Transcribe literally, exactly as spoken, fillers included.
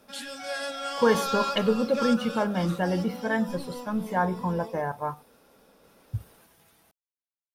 Questo è dovuto principalmente alle differenze sostanziali con la Terra.